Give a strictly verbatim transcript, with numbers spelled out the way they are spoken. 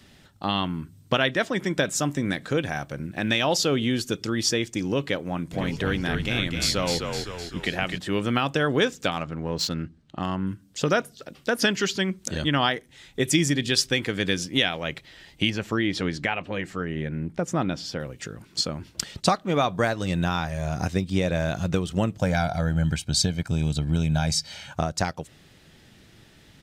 Um, but I definitely think that's something that could happen. And they also used the three safety look at one point during that game. So you could have the two of them out there with Donovan Wilson. Um, so that's that's interesting. Yeah. You know, I it's easy to just think of it as, yeah, like he's a free, so he's got to play free, and that's not necessarily true. So, talk to me about Bradlee Anae. Uh, I think he had a there was one play I, I remember specifically. It was a really nice uh, tackle.